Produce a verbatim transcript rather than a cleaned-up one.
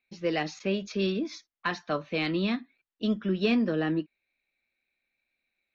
desde las Seychelles hasta Oceanía, incluyendo la